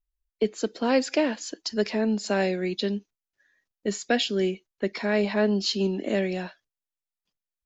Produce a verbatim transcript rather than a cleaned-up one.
It supplies gas to the Kansai region, especially the Keihanshin area.